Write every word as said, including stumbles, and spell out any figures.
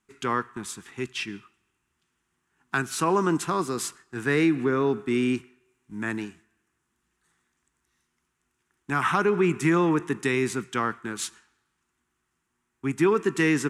darkness have hit you. And Solomon tells us they will be many. Now, how do we deal with the days of darkness? We deal with the days of